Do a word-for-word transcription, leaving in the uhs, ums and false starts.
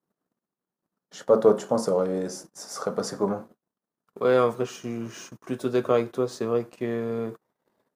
Je sais pas, toi, tu penses que ça, aurait... ça serait passé comment? Ouais, en vrai, je suis, je suis plutôt d'accord avec toi. C'est vrai que